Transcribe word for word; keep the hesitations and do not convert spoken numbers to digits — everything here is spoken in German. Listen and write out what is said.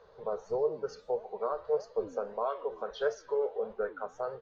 Er war Sohn des Prokurators von San Marco Francesco und der Cassandra